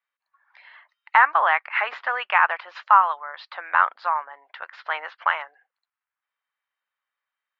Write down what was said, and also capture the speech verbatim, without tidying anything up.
Ambileck hastily gathered his followers to Mount Zalman to explain his plan.